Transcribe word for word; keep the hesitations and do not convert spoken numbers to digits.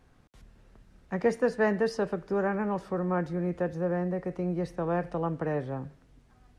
Aquestes vendes s'efectuaran en els formats i unitats de venda que tingui establert l'empresa.